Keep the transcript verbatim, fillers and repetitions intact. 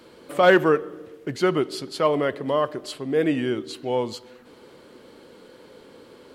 Favourite exhibits at Salamanca Markets for many years was